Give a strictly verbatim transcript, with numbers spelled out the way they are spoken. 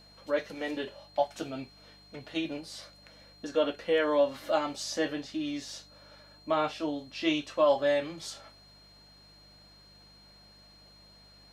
recommended optimum impedance. He's got a pair of um, seventies Marshall G twelve M's.